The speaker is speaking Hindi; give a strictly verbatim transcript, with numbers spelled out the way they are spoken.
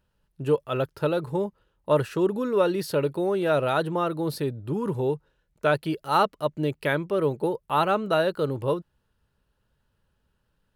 जो अलग-थलग हों और शोरगुल वाली सड़कों या राजमार्गों से दूर हो, ताकि आप अपने कैम्परों को आरामदायक अनुभव